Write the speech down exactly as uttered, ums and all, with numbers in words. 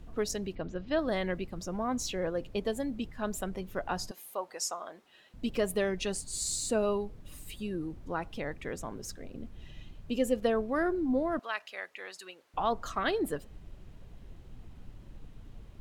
person becomes a villain or becomes a monster, like it doesn't become something for us to focus on because there are just so few black characters on the screen. Because if there were more black characters doing all kinds of